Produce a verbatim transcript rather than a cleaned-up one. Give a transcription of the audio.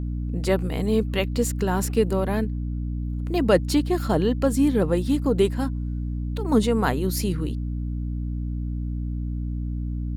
जब मैंने practice class के दौरान अपने बच्चे के खलल पजीर रवैये को देखा तो मुझे मायूसी हुई।